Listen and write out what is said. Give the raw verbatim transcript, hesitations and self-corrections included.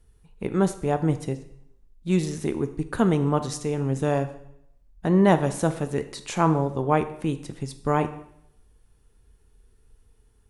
it must be admitted, uses it with becoming modesty and reserve, and never suffers it to trammel the white feet of his bright